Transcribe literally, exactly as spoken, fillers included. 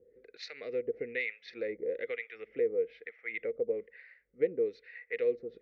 some other different names, like uh, according to the flavors. If we talk about Windows, it also